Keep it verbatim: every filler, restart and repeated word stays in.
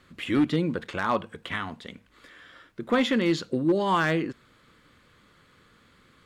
computing, but cloud accounting. The question is, why